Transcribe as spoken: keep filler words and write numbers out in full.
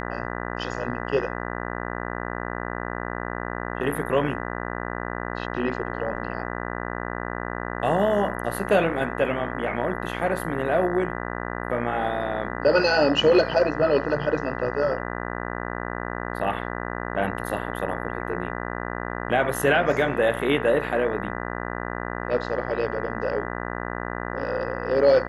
مش اسهل من كده. شريف اكرامي. شريف اكرامي يعني. اه اصل انت لما انت لما يعني ما قلتش حارس من الاول فما. طب انا مش هقول لك حارس بقى، لو قلت لك حارس ما انت هتعرف. صح. لا انت صح بصراحه في الحته دي. لا بس لعبه جامده يا اخي، ايه ده، ايه الحلاوه دي. لا بصراحه لعبه جامده قوي. آه ايه رايك